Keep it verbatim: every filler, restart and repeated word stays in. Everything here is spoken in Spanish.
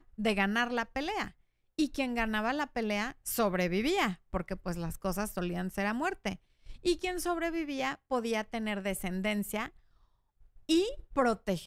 de ganar la pelea. Y quien ganaba la pelea sobrevivía, porque pues las cosas solían ser a muerte. Y quien sobrevivía podía tener descendencia y proteger